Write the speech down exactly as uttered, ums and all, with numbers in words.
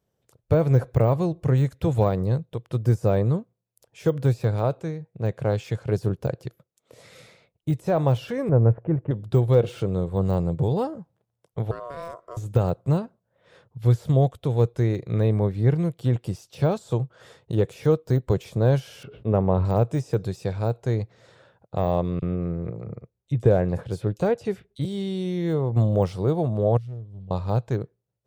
певних правил проєктування, тобто дизайну, щоб досягати найкращих результатів. І ця машина, наскільки б довершеною вона не була, вона здатна висмоктувати неймовірну кількість часу, якщо ти почнеш намагатися досягати ам, ідеальних результатів і, можливо, може вимагати